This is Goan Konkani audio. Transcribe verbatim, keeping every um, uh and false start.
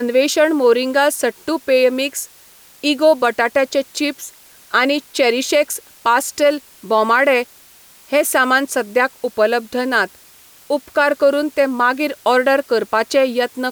अन्वेषण मोरिंगा सट्टू पेय मिक्स, इगो बटाट्याचे चिप्स आनी चेरीशएक्स पास्टेल बोमाडे हें सामान सद्याक उपलब्ध नात, उपकार करून ते मागीर ऑर्डर करपाचे यत्न